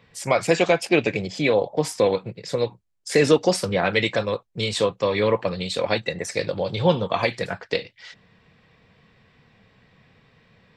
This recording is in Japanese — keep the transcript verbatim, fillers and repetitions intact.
まあ、最初から作るときに費用、コスト、その製造コストにはアメリカの認証とヨーロッパの認証が入ってるんですけれども、日本のが入ってなくて、